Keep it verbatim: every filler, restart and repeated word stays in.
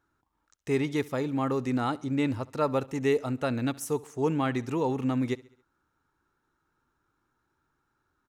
ತೆರಿಗೆ ಫೈಲ್ ಮಾಡೋ ದಿನ ಇನ್ನೇನ್ ಹತ್ರ ಬರ್ತಿದೆ ಅಂತ ನೆನಪ್ಸೋಕ್ ಫೋನ್ ಮಾಡಿದ್ರು ಅವ್ರು ನಮ್ಗೆ.